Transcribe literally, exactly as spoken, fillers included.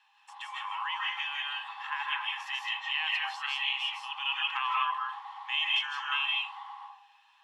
Doing really good. Happy usage. Yes, Mercedes, a little bit under power. Made in Germany.